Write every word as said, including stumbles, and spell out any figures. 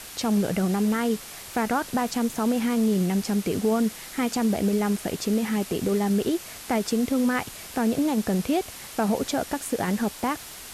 trong nửa đầu năm nay và rót ba trăm sáu mươi hai nghìn năm trăm tỷ won, hai trăm bảy mươi lăm phẩy chín mươi hai tỷ đô la Mỹ tài chính thương mại vào những ngành cần thiết và hỗ trợ các dự án hợp tác.